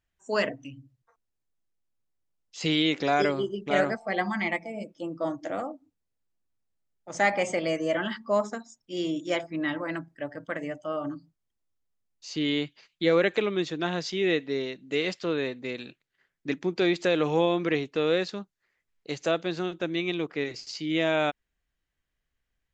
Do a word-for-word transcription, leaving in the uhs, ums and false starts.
fuerte. Sí, claro, Y, y creo que claro. fue la manera que, que encontró, o sea, que se le dieron las cosas y, y al final, bueno, creo que perdió todo, ¿no? Sí, y ahora que lo mencionas así de, de, de esto, de- del, del punto de vista de los hombres y todo eso, estaba pensando también en lo que decía